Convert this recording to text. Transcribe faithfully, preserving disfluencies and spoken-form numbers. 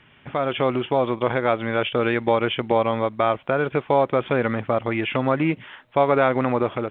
محور چالوس با آزادراه قزوین-رشت دارای بارش باران و برف در ارتفاعات و سایر محورهای شمالی فاقد هر گونه مداخلت